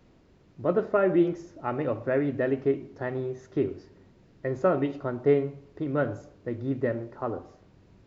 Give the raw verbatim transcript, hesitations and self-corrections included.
butterfly wings are made of very delicate tiny scales and some of which contain pigments that give them colours